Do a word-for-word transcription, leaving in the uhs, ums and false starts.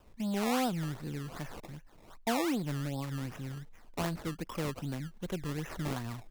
More misery, Hester. Only the more misery, answered the clergyman with a bitter smile.